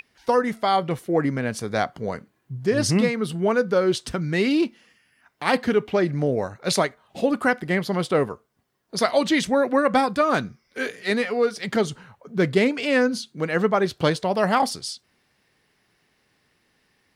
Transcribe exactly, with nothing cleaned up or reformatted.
thirty-five to forty minutes at that point. This mm-hmm. game is one of those, to me, I could have played more. It's like, holy crap, the game's almost over. It's like, oh, geez, we're, we're about done. And it was because the game ends when everybody's placed all their houses.